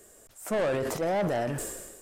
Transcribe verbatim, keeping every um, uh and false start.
företräder